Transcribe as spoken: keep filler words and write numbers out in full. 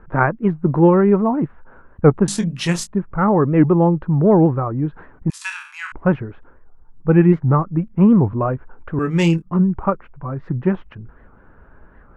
That is the glory of life, that the suggestive power may belong to moral values instead of mere pleasures. But it is not the aim of life to remain untouched by suggestion.